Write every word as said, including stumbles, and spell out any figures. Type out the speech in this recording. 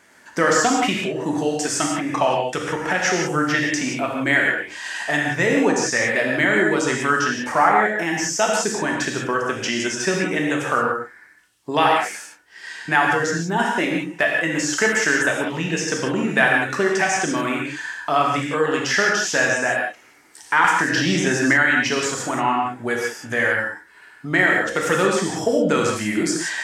There are some people who hold to something called the perpetual virginity of Mary, and they would say that Mary was a virgin prior and subsequent to the birth of Jesus till the end of her life. Now, there's nothing that in the scriptures that would lead us to believe that, and the clear testimony of the early church says that after Jesus, Mary and Joseph went on with their marriage. But for those who hold those views,